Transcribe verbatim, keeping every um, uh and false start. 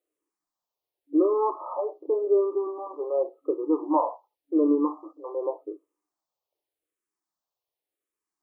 ねえ、最近全然飲んでないですけど、でもまあ、飲みます、飲めます。